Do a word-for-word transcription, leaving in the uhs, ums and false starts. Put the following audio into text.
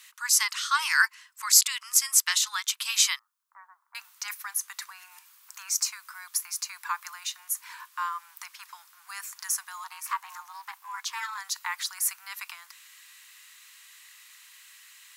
percent higher for students in special education. There's a big difference between these two groups, these two populations. Um, the people with disabilities having a little bit more challenge, actually significant.